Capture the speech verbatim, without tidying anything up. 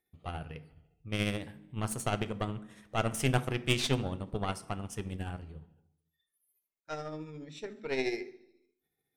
pare? May masasabi ka bang parang sinakripisyo mo nung pumasok ka ng seminaryo? Um, Siyempre,